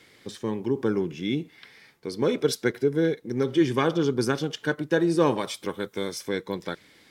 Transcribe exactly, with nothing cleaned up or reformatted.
swoją grupę ludzi, to z mojej perspektywy no gdzieś ważne, żeby zacząć kapitalizować trochę te swoje kontakty.